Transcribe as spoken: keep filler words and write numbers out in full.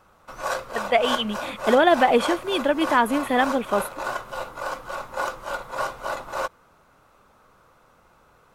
صدقيني الولد بقى يشوفني يضرب لي تعظيم سلام في الفصل.